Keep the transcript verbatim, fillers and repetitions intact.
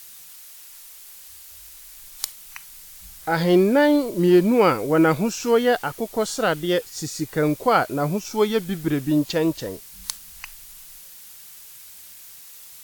Ahennan mienu a wɔn ahosuo yɛ akokɔ sradeɛ sisi kanko a n'ahosuo yɛ bibire bi nkyɛnkyɛn.